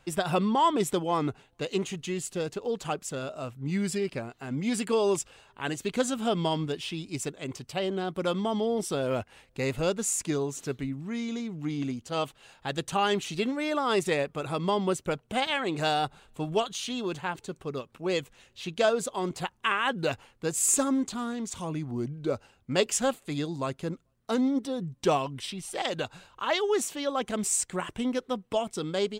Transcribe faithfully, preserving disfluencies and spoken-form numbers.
is that her mom is the one that introduced her to all types of, of music and, and musicals, and it's because of her mom that she is an entertainer, but her mom also uh, gave her the skills to be really, really tough. At the time, she didn't realise it, but her mom was preparing her for what she would have to put up with. She goes on to add that sometimes Hollywood makes her feel like an underdog. She said, I always feel like I'm scrapping at the bottom. Maybe